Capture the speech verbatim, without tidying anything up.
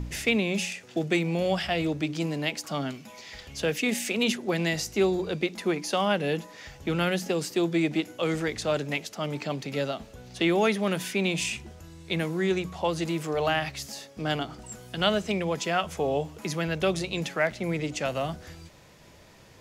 Finish will be more how you'll begin the next time. So if you finish when they're still a bit too excited, you'll notice they'll still be a bit overexcited next time you come together. So you always want to finish in a really positive, relaxed manner. Another thing to watch out for is when the dogs are interacting with each other,